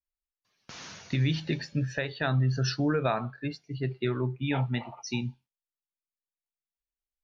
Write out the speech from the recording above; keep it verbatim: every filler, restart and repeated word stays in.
Die wichtigsten Fächer an dieser Schule waren Christliche Theologie und Medizin.